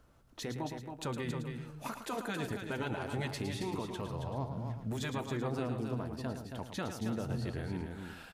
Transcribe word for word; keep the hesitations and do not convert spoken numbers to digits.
제법적인 확정까지 됐다가 나중에 재심 거쳐서 무죄 받고 이런 사람들도 많지 않, 적지 않습니다, 사실은.